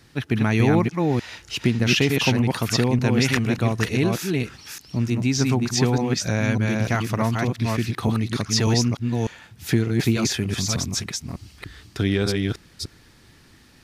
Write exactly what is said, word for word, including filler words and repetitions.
Ich bin Major, ich bin der Chef Kommunikation der Mechenbrigade elf und in dieser Funktion äh, bin ich auch verantwortlich für die Kommunikation für Trias fünfundzwanzig. Trias